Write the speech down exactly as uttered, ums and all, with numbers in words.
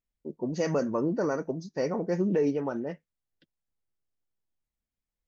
cũng sẽ bền vững, tức là nó cũng sẽ có một cái hướng đi cho mình đấy.